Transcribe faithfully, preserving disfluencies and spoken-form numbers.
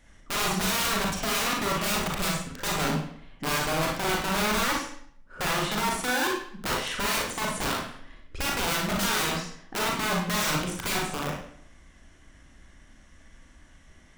As man return to head across the prison, Lazarus realized who shall I see but Schwartz herself, peeping at the knives over a very disconsolate.